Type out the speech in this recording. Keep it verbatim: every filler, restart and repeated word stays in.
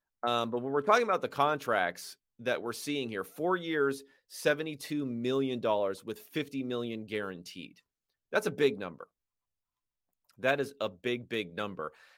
Um, but when we're talking about the contracts that we're seeing here, four years, seventy-two million dollars with fifty million dollars guaranteed. That's a big number. That is a big, big number.